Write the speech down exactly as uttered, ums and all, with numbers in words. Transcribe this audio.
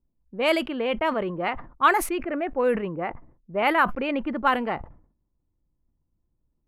வேலைக்கு லேட்டா வரீங்க, ஆனா சீக்கிரமே போயிடுறீங்க. வேலை அப்படியே நிக்குது பாருங்க.